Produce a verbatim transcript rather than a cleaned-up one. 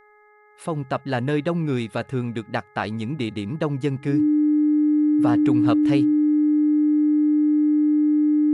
Phòng tập là nơi đông người và thường được đặt tại những địa điểm đông dân cư. Và trùng hợp thay,